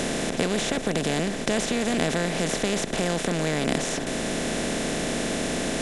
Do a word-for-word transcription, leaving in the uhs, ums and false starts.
It was Shepard again, dustier than ever, his face pale from weariness.